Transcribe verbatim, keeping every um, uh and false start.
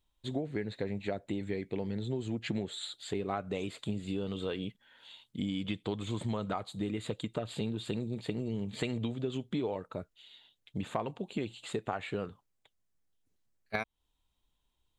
governos que a gente já teve aí, pelo menos nos últimos, sei lá, dez, quinze anos aí, e de todos os mandatos dele, esse aqui tá sendo, sem, sem, sem dúvidas, o pior, cara. Me fala um pouquinho aí o que que você tá achando.